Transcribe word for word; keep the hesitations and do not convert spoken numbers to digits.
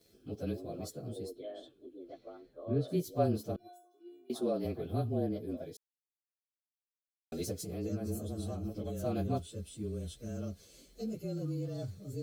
mutta nyt valmistaudun siis tulossa. Myös Fitz painostaa visuaalien kuin hahmojen ja ympäristön. Lisäksi ensimmäisen osan hahmot ovat saaneet